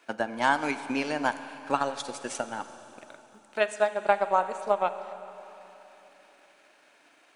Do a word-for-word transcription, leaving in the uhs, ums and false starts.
Damjanu i Milena, hvala što ste sa nama. Pre svega, draga Vladislava,